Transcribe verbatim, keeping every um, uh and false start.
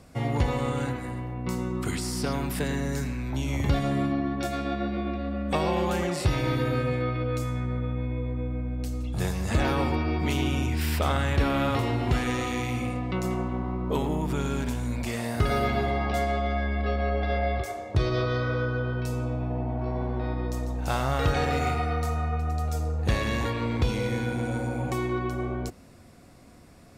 One for something new, always you. Then help me find a way over again. I